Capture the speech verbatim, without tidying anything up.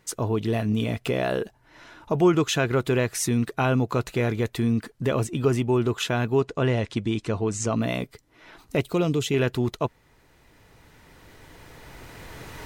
ahogy lennie kell. A boldogságra törekszünk, álmokat kergetünk, de az igazi boldogságot a lelki béke hozza meg. Egy kalandos életút a